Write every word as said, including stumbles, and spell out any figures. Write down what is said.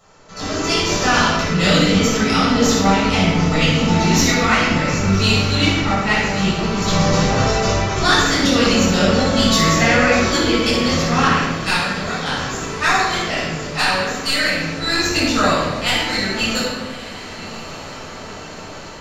Take stock. Know the history on this ride and greatly reduce your buying risk with the included Carfax Vehicle History Report. Plus, enjoy these notable features that are included in this ride. Power door locks, power windows, power steering, cruise control, and for your peace of